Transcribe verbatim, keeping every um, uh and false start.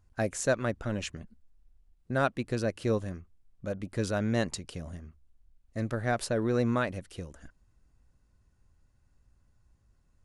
I accept my punishment, not because I killed him, but because I meant to kill him, and perhaps I really might have killed him.